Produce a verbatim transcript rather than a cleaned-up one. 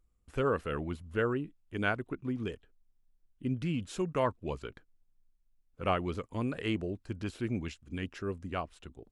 The thoroughfare was very inadequately lit. Indeed, so dark was it, that I was unable to distinguish the nature of the obstacle.